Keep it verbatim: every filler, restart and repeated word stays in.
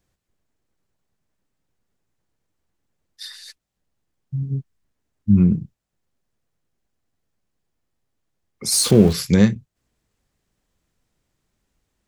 うん。そうですね。